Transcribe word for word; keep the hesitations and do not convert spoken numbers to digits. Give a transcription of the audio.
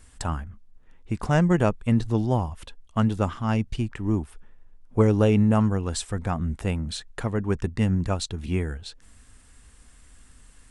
time, he clambered up into the loft under the high-peaked roof, where lay numberless forgotten things covered with the dim dust of years.